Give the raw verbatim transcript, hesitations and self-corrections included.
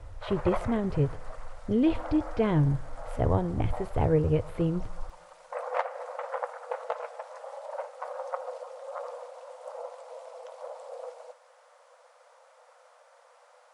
She dismounted, lifted down, so unnecessarily it seemed.